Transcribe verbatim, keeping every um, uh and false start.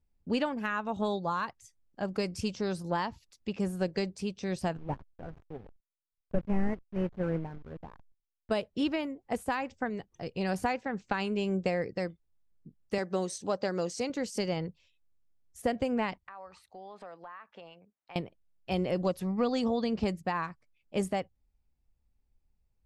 we don't have a whole lot of good teachers left because the good teachers have left our school. So parents need to remember that. But even aside from, you know, aside from finding their, their, their most, what they're most interested in, something that our schools are lacking and, and what's really holding kids back is that